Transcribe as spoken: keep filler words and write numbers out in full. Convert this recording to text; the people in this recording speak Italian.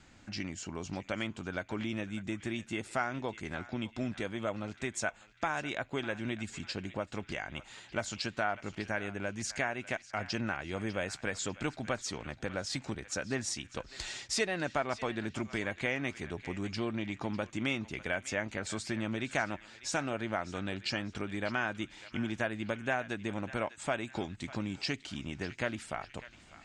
Immagini sullo smottamento della collina di detriti e fango che in alcuni punti aveva un'altezza pari a quella di un edificio di quattro piani. La società proprietaria della discarica a gennaio aveva espresso preoccupazione per la sicurezza del sito. C N N parla poi delle truppe irachene che dopo due giorni di combattimenti e grazie anche al sostegno americano stanno arrivando nel centro di Ramadi. I militari di Baghdad devono però fare i conti con i cecchini del califfato.